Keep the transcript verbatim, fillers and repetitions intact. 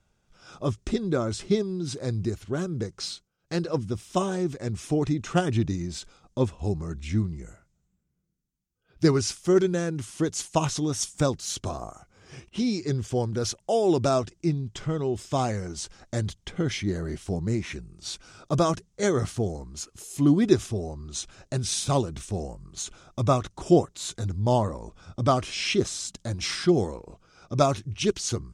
of Pindar's hymns and dithyrambics, and of the five and forty tragedies of Homer Junior There was Ferdinand Fritz Fossilis Feldspar. He informed us all about internal fires and tertiary formations, about aeriforms, fluidiforms, and solid forms, about quartz and marl, about schist and schorl, about gypsum